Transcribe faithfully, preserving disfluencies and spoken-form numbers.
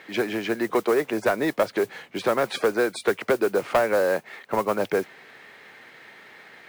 Je, je, je l'ai côtoyé avec les années parce que, justement, tu faisais, tu t'occupais de, de faire, euh, comment on appelle